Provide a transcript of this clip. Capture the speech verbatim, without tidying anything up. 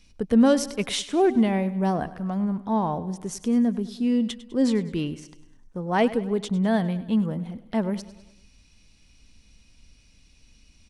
But the most extraordinary relic among them all was the skin of a huge lizard beast, the like of which none in England had ever seen.